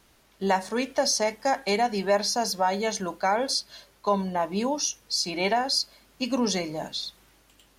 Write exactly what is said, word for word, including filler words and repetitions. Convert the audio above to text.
La fruita seca era diverses baies locals com nabius, cireres i groselles.